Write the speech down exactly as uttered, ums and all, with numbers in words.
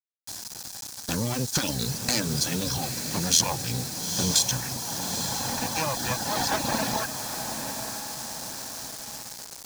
The run film ends any hope of resolving the mystery.